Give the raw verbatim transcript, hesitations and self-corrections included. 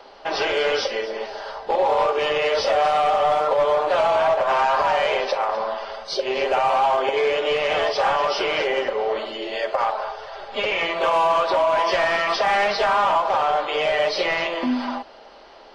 知识，我必向功德台长，祈祷于年上须如意吧。印度众真善小方便心。